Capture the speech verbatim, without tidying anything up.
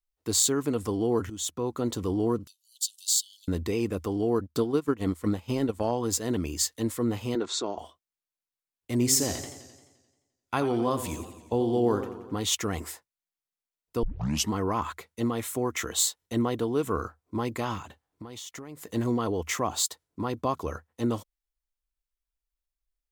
the servant of the Lord who spoke unto the Lord the words of this psalm in the day that the Lord delivered him from the hand of all his enemies and from the hand of Saul. And he said, I will love you, O Lord, my strength. The Lord is my rock, and my fortress, and my deliverer, my God, my strength in whom I will trust, my buckler, and the